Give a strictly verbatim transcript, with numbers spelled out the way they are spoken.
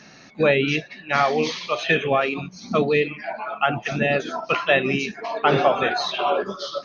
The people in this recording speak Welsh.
Gweu, Ngawl, Rhoshirwaun, Hywyn, Anhunedd, Pwllheli, Anghofus.